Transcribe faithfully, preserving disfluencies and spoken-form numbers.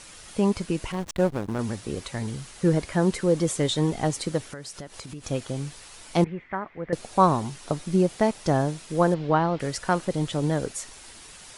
Thing to be passed over, murmured the attorney, who had come to a decision as to the first step to be taken, and he thought with a qualm of the effect of one of Wilder's confidential notes.